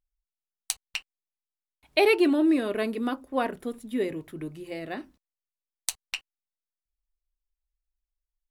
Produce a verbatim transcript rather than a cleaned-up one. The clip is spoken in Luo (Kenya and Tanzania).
Ere gimomiyo rangi makwar thoth ji ohero tudo gi hera?